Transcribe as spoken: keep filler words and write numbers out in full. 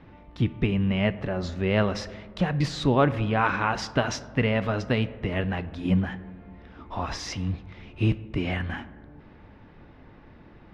que penetra as velas, que absorve e arrasta as trevas da eterna guina. Ó sim, eterna.